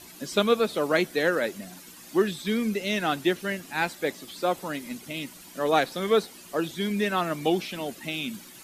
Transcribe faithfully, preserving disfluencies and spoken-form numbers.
And some of us are right there right now. We're zoomed in on different aspects of suffering and pain in our lives. Some of us are zoomed in on emotional pain